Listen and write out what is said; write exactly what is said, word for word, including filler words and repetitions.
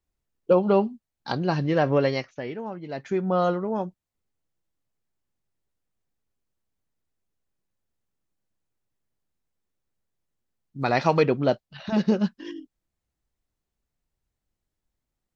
Đúng đúng, ảnh là hình như là vừa là nhạc sĩ đúng không, vừa là streamer luôn đúng không? Mà lại không bị đụng lịch.